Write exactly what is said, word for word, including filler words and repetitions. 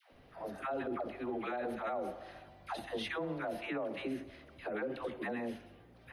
concejal del Partido Popular en Zarauz, Ascensión García Ortiz y Alberto Jiménez